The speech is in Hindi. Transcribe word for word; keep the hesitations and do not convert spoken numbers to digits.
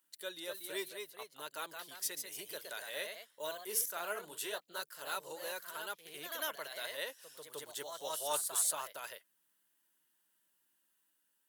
कल ये फ्रिज अपना काम ठीक से नहीं करता है और इस कारण मुझे अपना खराब हो गया खाना फेंकना पड़ता है, तो मुझे बहुत गुस्सा आता है।